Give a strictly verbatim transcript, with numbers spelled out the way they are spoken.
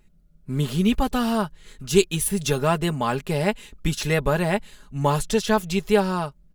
मिगी नेईं पता हा जे इस जगह दे मालकै पिछले ब'रै मास्टरशेफ जित्तेआ हा!